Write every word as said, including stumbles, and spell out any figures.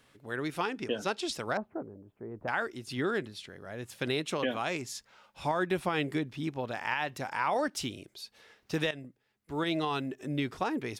Where do we find people? Yeah. It's not just the restaurant industry. It's our, it's your industry, right? It's financial yeah. advice. Hard to find good people to add to our teams to then bring on a new client base.